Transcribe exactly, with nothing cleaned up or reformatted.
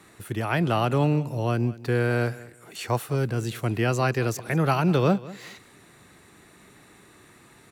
für die Einladung und äh, ich hoffe, dass ich von der Seite das ein oder andere